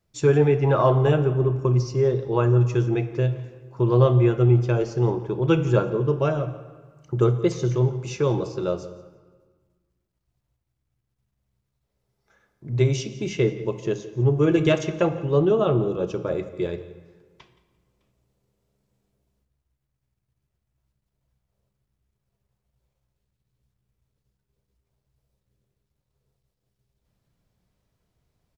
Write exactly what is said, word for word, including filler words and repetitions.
söylemediğini anlayan ve bunu polisiye olayları çözmekte kullanan bir adamın hikayesini anlatıyor. O da güzeldi. O da bayağı dört beş sezonluk bir şey olması lazım. Değişik bir şey, bakacağız. Bunu böyle gerçekten kullanıyorlar mıdır acaba F B I?